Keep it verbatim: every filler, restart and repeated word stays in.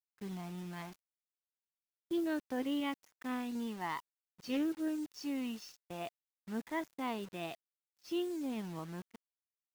くなります。火の取り扱いには十分注意して無火災で新年を迎え